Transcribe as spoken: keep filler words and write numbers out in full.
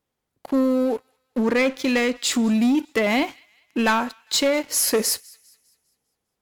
cu urechile ciulite la ce se